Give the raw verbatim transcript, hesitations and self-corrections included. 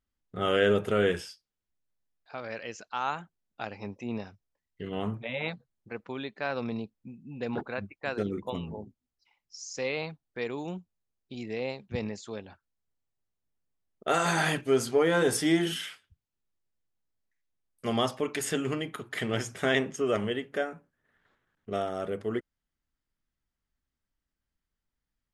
A ver, otra vez. A ver, es A, Argentina. Simón. B, República Domini- Democrática del Del Congo. Congo. C, Perú. Y D, Venezuela. Ay, pues voy a decir, nomás porque es el único que no está en Sudamérica, la República.